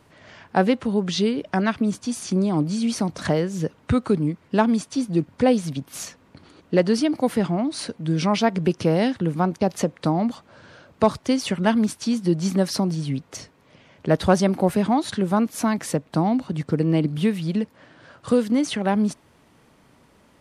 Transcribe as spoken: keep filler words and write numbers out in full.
avait pour objet un armistice signé en dix-huit cent treize, peu connu, l'armistice de Clausewitz. La deuxième conférence, de Jean-Jacques Becker, le vingt-quatre septembre, portait sur l'armistice de dix-neuf cent dix-huit. La troisième conférence, le vingt-cinq septembre, du colonel Bieuville, revenait sur l'armistice